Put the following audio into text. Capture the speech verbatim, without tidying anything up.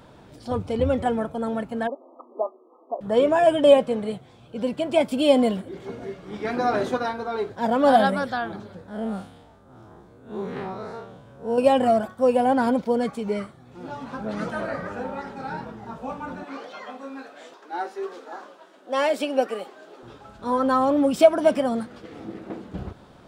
ಸ್ವಲ್ಪ ತಲೆ ಮೆಂಟಲ್ ಮಾಡ್ಕೊಂಡು ಹಂಗೆ ಮಾಡ್ಕೊಂಡಾರು ದಯಮಾಡಿ ಹೇಳ್ತೀನಿ ರೀ ಇದಕ್ಕಿಂತ ಹೆಚ್ಚಿಗೆ ಏನಿಲ್ಲ ಆರಾಮ ಆರಾಮ ಹೋಗ್ಯಾಳ್ರಿ ಅವ್ರ ಅಕ್ಕ ಹೋಗ್ಯಾಳ ನಾನು ಫೋನ್ ಹಚ್ಚಿದ್ದೆ ನ್ಯಾಯ ಸಿಗ್ಬೇಕ್ರಿ ಅವ್ನು ಅವ್ನು ಮುಗಿಸೇ ಬಿಡ್ಬೇಕ್ರಿ ಅವನ